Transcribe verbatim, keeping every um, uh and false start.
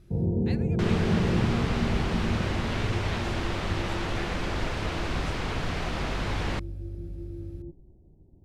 I think it